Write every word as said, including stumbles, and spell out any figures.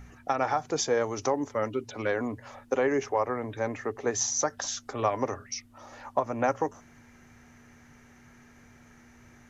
And I have to say I was dumbfounded to learn that Irish Water intends to replace six kilometres of a network